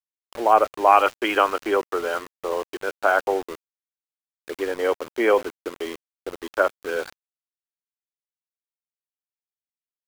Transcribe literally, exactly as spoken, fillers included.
a lot of a lot of speed on the field for them. So if you miss tackles and they get in the open field, it's going to be going to be tough to